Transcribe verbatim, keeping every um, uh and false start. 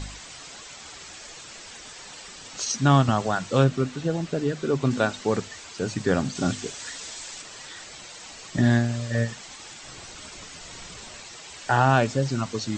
No, no aguanto. O de pronto sí aguantaría, pero con transporte. O sea, si tuviéramos transporte. Eh, ah, esa es una posibilidad.